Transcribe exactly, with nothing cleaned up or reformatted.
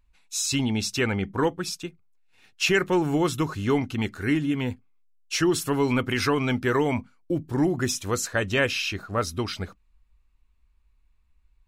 с синими стенами пропасти, черпал воздух емкими крыльями, чувствовал напряженным пером упругость восходящих воздушных